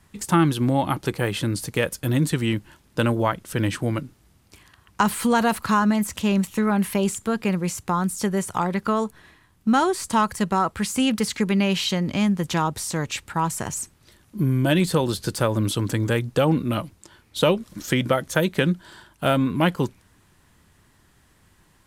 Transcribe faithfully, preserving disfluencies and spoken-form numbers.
Six times more applications to get an interview than a white Finnish woman. A flood of comments came through on Facebook in response to this article. Most talked about perceived discrimination in the job search process. Many told us to tell them something they don't know. So, feedback taken. Um, Michael,